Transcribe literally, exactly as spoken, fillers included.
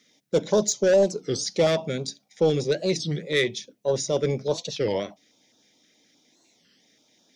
The Cotswold Escarpment forms the eastern edge of southern Gloucestershire.